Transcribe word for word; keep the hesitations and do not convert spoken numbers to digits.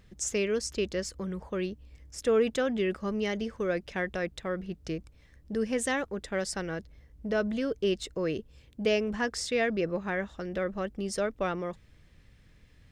serostatus অনুসৰি স্তৰিত দীৰ্ঘম্যাদী সুৰক্ষাৰ তথ্যৰ ভিত্তিত দুহেজাৰ ওঠৰ চনত ডব্লিউ এইচ অ'ই ডেংভাক্সিয়াৰ ব্যৱহাৰৰ সন্দৰ্ভত নিজৰ পৰামৰ্শ